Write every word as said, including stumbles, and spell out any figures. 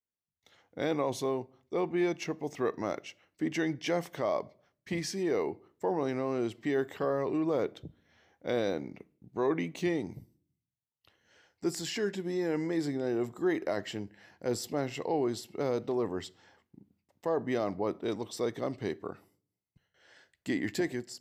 And also, there'll be a triple threat match featuring Jeff Cobb, P C O, formerly known as Pierre-Carl Ouellet, and Brody King. This is sure to be an amazing night of great action, as Smash always uh, delivers, far beyond what it looks like on paper. Get your tickets